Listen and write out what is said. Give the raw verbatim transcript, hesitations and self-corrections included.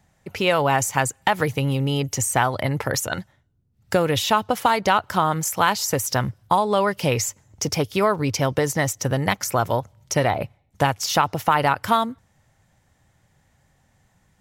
P O S has everything you need to sell in person. Go to shopify.com slash system, all lowercase, to take your retail business to the next level today. That's shopify dot com.